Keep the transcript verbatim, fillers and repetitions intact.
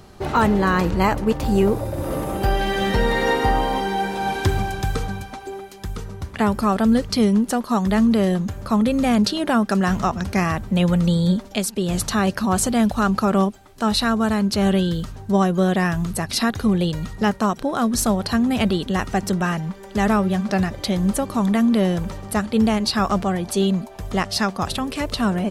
ออนไลน์และวิทยุเราขอรำลึกถึงเจ้าของดั้งเดิมของดินแดนที่เรากำลังออกอากาศในวันนี้ เอส บี เอส ไทยขอแสดงความเคารพต่อชาววารันเจรีวอยเวอรังจากชาติคูลินและต่อผู้อาวุโสทั้งในอดีตและปัจจุบันและเรายังตระหนักถึงเจ้าของดั้งเดิมจากดินแดนชาวอบอริจินและชาวเกาะช่องแคบทอร์เร